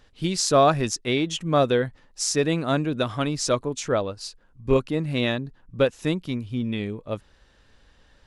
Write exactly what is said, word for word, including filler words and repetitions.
He saw his aged mother sitting under the honeysuckle trellis, book in hand, but thinking he knew of